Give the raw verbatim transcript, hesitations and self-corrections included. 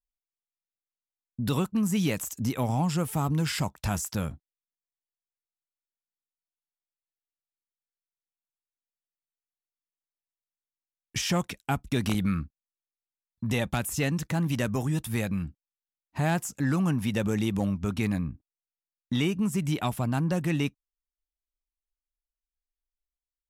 Drücken Sie jetzt die orangefarbene Schock-Taste. Schock abgegeben. Der Patient kann wieder berührt werden. Herz-Lungen-Wiederbelebung beginnen. Legen Sie die aufeinandergelegten